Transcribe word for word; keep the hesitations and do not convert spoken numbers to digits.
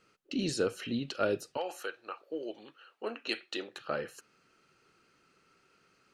Dieser flieht als Aufwind nach oben und gibt dem Greif